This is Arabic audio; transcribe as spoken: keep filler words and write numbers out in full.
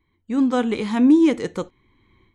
ينظر لأهمية التطبيق